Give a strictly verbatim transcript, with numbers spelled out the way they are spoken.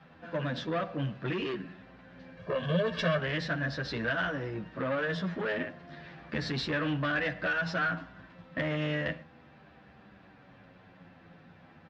Comenzó a cumplir con muchas de esas necesidades, y prueba de eso fue que se hicieron varias casas eh,